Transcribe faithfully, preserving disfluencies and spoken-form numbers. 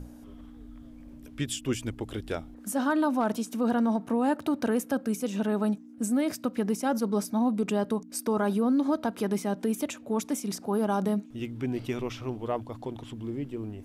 під штучне покриття. Загальна вартість виграного проекту – триста тисяч гривень. З них сто п'ятдесят з обласного бюджету, сто районного та п'ятдесят тисяч – кошти сільської ради. Якби не ті гроші в рамках конкурсу були виділені,